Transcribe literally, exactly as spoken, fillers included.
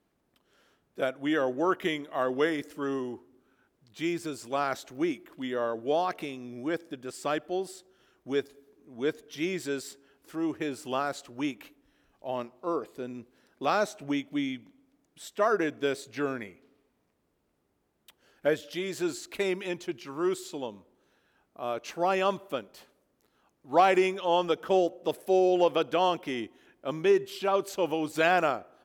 that we are working our way through Jesus' last week. We are walking with the disciples, with, with Jesus through his last week on earth. And last week we started this journey as Jesus came into Jerusalem, uh, triumphant, riding on the colt, the foal of a donkey, amid shouts of Hosanna,